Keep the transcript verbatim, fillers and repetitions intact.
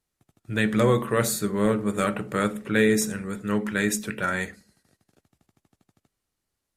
They blow across the world without a birthplace and with no place to die.